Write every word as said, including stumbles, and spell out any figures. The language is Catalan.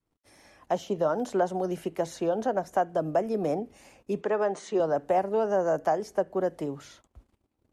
Així doncs, les modificacions han estat d'embelliment i prevenció de pèrdua de detalls decoratius.